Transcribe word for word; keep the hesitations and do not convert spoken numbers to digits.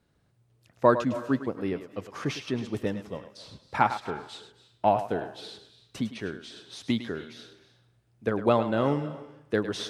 Far too frequently of, of Christians with influence, pastors, authors, teachers, speakers. They're well known, they're respected.